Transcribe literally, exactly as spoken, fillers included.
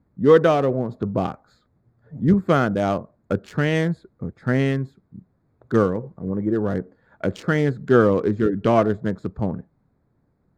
Your daughter wants to box. You find out a trans or trans girl, I want to get it right, a trans girl is your daughter's next opponent.